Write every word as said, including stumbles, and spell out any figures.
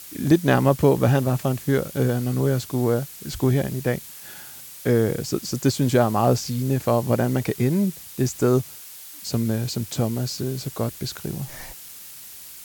lidt nærmere på, hvad han var for en fyr, øh, når nu jeg skulle, øh, skulle herind i dag. Øh, så, så det synes jeg er meget sigende for, hvordan man kan ende det sted, som, øh, som Thomas øh, så godt beskriver.